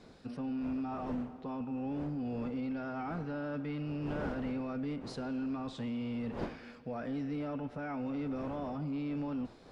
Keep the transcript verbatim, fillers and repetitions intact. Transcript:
ثم اضطروه إلى عذاب النار وبئس المصير. وإذ يرفع إبراهيم